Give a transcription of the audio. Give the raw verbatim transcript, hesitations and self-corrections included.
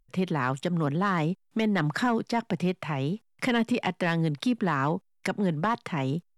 ประเทศลาวจํานวนหลายแม่นนําเข้าจากประเทศไทยขณะที่อัตราเงินกีบลาวกับเงินบาทไทย